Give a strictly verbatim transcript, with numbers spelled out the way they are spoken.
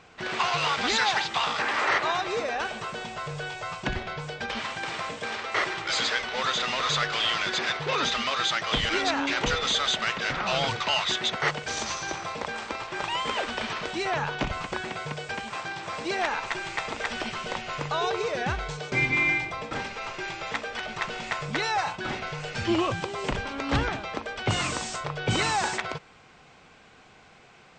All officers yeah. respond. Oh, yeah. This is headquarters to motorcycle units. Headquarters to motorcycle units. Yeah. Capture the suspect at all costs. Yeah. Yeah. Oh, yeah. Yeah. Yeah.